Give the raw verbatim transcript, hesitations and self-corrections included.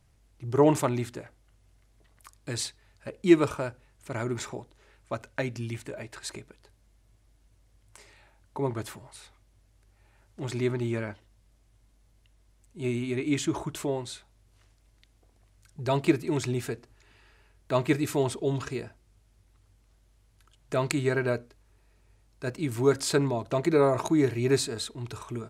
Die bron van liefde is 'n ewige verhoudingsgod wat uit liefde uitgeskep het. Kom ek bid vir ons. Ons lewende Here. Here, U is so goed vir ons. Dankie dat U ons lief het. Dankie dat U vir ons omgee. Dankie Here dat dat U woord sin maak. Dankie dat daar goeie redes is om te glo.